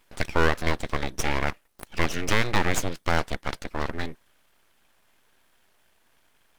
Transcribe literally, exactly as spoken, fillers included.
per l'atletica leggera, raggiungendo risultati particolarmente